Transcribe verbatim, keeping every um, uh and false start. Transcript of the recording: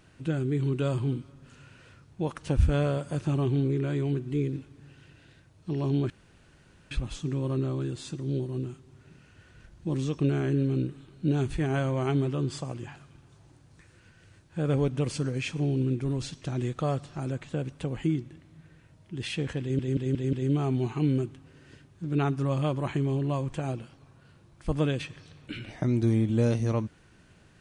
اهتدى بهداهم واقتفى أثرهم إلى يوم الدين. اللهم اشرح صدورنا ويسر أمورنا وارزقنا علما نافعا وعملا صالحا. هذا هو الدرس العشرون من دروس التعليقات على كتاب التوحيد للشيخ الإمام محمد بن عبد الوهاب رحمه الله تعالى. تفضل يا شيخ. الحمد لله رب